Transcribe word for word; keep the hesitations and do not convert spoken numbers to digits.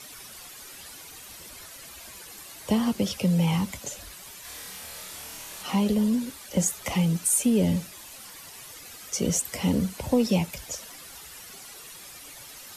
Da habe ich gemerkt, Heilung ist kein Ziel, sie ist kein Projekt.